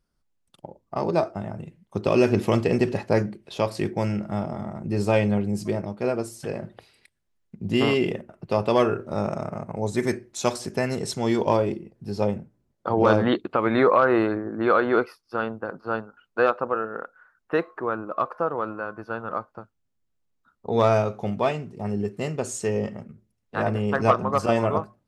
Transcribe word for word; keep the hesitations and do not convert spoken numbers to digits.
او لا يعني كنت اقول لك الفرونت اند بتحتاج شخص يكون ديزاينر نسبيا او كده، بس آه، م. دي تعتبر آه، وظيفة شخص تاني اسمه يو اي ديزاينر. اللي هو هو اللي طب اليو اي اليو اي يو اكس ديزاين ده ديزاينر ده يعتبر تك ولا اكتر ولا ديزاينر اكتر؟ هو كومبايند يعني الاتنين، بس آه، يعني يعني محتاج لا برمجة في ديزاينر اكتر. الموضوع.